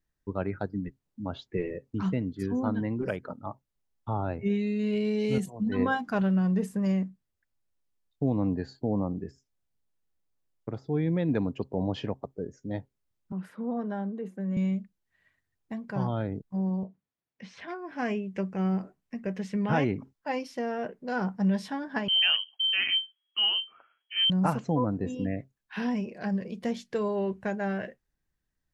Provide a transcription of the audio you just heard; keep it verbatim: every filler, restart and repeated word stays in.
がり始めまして、あ、そう2013なんです。年ぐらいかな。はい。ええ、なそんなので、前からなんですね。そうなんです、そうなんです。だからそういう面でもちょっと面白かったですね。あ、そうなんですね。なんか、はい。こう、上海とか、なんか私、前のはい。会社が、あの、上海の、そあ、そうなんですこに、ね。はい、あの、いた人から